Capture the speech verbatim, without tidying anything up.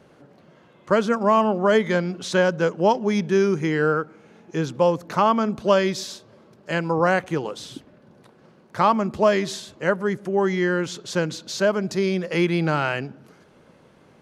President Ronald Reagan said that what we do here is both commonplace and miraculous. Commonplace every four years since seventeen eighty-nine.